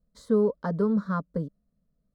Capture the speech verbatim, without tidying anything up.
ꯁꯨ ꯑꯗꯨꯝ ꯍꯥꯞꯄ ꯌꯥꯏ꯫